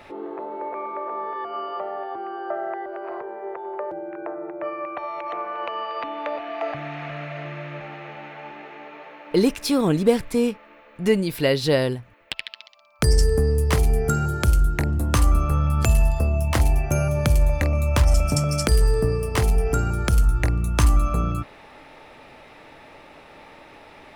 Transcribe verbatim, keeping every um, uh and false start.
Lecture en liberté, Denis Flageol.